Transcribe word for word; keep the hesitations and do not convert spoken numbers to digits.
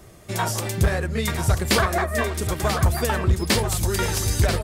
Mad at me cause I can finally afford to provide my family with groceries. Gotta